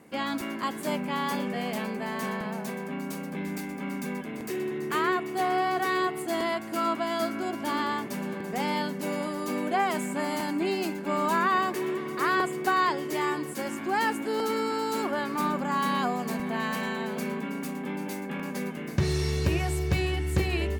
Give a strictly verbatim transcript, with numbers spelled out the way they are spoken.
Atzekaldean da Ateratzeko beldur da Beldure zenikoa Aspaldian zestu ez duen obra honetan Izpitzik